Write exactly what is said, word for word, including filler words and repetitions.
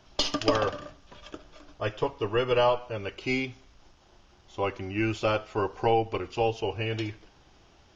where I took the rivet out and the key so I can use that for a probe, but it's also handy